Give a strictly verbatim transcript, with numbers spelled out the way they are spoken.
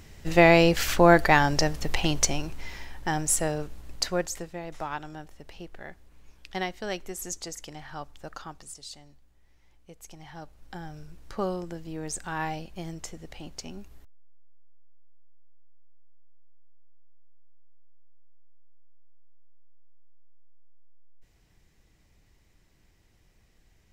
very foreground of the painting, um, so towards the very bottom of the paper. And I feel like this is just going to help the composition. It's going to help um, pull the viewer's eye into the painting.